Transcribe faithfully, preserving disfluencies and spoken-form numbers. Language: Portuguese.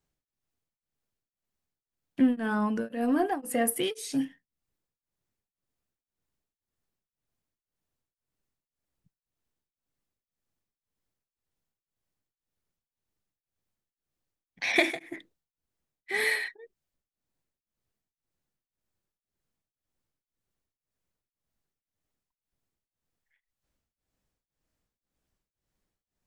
Não, dorama não. Você assiste?